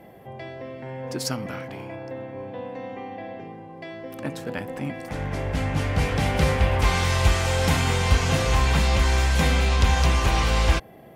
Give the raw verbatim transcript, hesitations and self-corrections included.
to somebody. That's what I think.